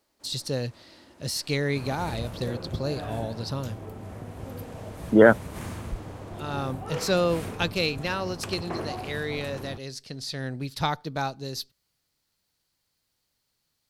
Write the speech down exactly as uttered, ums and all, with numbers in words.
It's just a, a scary guy up there at the plate all the time. Yeah. Um, and so, okay, now let's get into the area that is concerned. We've talked about this